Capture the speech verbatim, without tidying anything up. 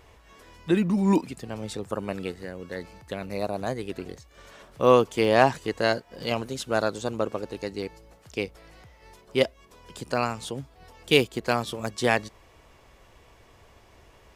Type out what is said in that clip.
dari dulu gitu namanya Silverman guys ya, udah jangan heran aja gitu guys. Oke ya, kita yang penting sembilan ratusan baru pakai trik ajaib. Oke ya, kita langsung oke kita langsung aja